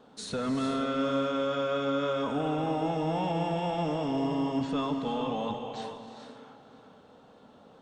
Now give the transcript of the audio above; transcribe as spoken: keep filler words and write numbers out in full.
سماء فطرت